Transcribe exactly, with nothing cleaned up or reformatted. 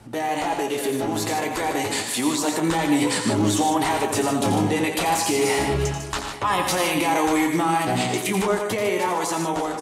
Bad habit, if it moves, gotta grab it. Fuse like a magnet, moves won't have it till I'm doomed in a casket. I ain't playing, got a weird mind. If you work eight hours, I'ma work